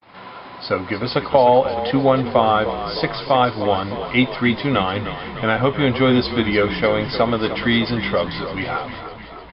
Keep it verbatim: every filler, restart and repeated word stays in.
So give us a call at two one five, six five one, eight three two nine, and I hope you enjoy this video showing some of the trees and shrubs that we have.